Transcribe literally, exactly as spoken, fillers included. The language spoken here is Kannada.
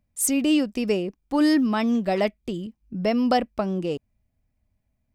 ಸಿಡಿಯುತಿವೆ ಪುಲ್ ಮಣ್ ಗಳಟ್ಟಿ ಬೆಂಬರ್ಪಂಗೆ